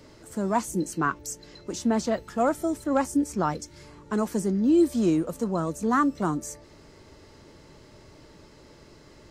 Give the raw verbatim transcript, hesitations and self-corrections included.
fluorescence maps, which measure chlorophyll fluorescence light and offers a new view of the world's land plants.